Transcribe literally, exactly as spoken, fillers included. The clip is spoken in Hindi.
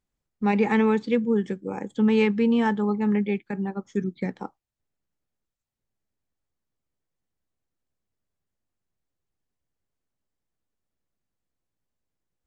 हमारी एनिवर्सरी भूल चुके हो आज, तुम्हें ये भी नहीं याद होगा कि हमने डेट करना कब शुरू किया था।